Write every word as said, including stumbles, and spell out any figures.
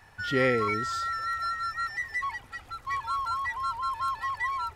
jays.